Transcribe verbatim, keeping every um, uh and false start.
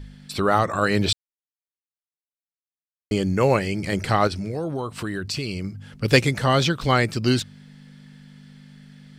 throughout our industry annoying and cause more work for your team, but they can cause your client to lose